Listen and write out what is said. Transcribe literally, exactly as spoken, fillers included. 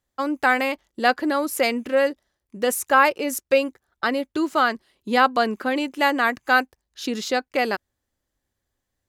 उपरांत ताणें Lucknow central, the sky is pink आनी तूफान ह्या बंदखणींतल्या नाटकांत शीर्षक केलां.